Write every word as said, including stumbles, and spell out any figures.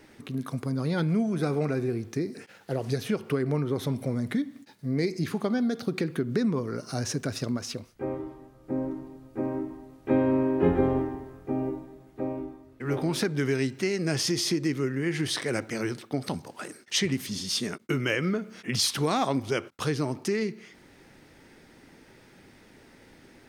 qui ne comprennent rien, nous avons la vérité. Alors bien sûr, toi et moi, nous en sommes convaincus, mais il faut quand même mettre quelques bémols à cette affirmation. Le concept de vérité n'a cessé d'évoluer jusqu'à la période contemporaine. Chez les physiciens eux-mêmes, l'histoire nous a présenté